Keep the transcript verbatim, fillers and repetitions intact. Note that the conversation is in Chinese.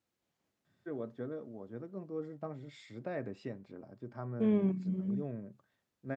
是，我觉得我觉得更多是当时时代的限制了，就他们只能嗯嗯。用